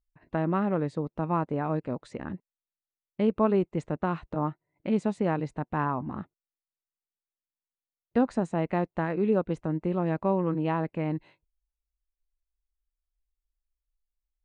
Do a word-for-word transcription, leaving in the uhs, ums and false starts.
tai mahdollisuutta vaatia oikeuksiaan. Ei poliittista tahtoa, ei sosiaalista pääomaa. Doksa sai käyttää yliopiston tiloja koulun jälkeen